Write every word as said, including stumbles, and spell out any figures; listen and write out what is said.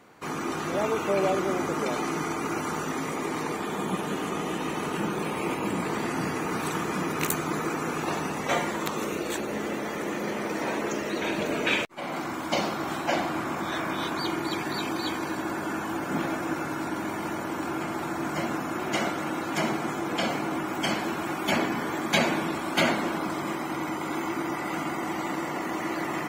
Vamos a ver algo de que